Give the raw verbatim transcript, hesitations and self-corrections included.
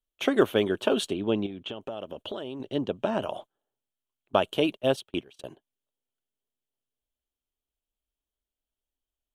Trigger Finger Toasty When You Jump Out of a Plane into Battle by Kate S. Peterson.